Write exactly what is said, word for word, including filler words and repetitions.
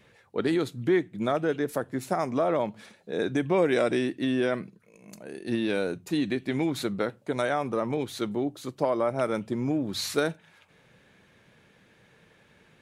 Och det är just byggnader det faktiskt handlar om. Det börjar i, i, i tidigt i Moseböckerna. I andra Mosebok så talar Herren till Mose.